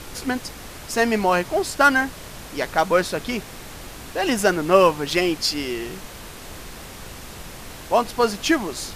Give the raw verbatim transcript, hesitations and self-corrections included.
Sammy morre com Stunner. E acabou isso aqui. Feliz ano novo, gente. Pontos positivos.